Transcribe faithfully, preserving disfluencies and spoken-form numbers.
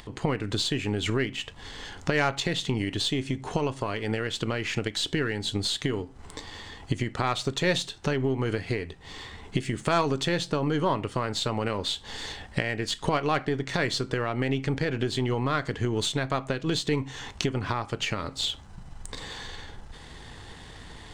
the point of decision is reached. They are testing you to see if you qualify in their estimation of experience and skill. If you pass the test, they will move ahead. If you fail the test, they'll move on to find someone else. And it's quite likely the case that there are many competitors in your market who will snap up that listing given half a chance.